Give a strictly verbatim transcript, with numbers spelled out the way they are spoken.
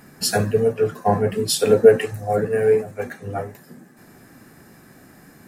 A sentimental comedy celebrating ordinary American life.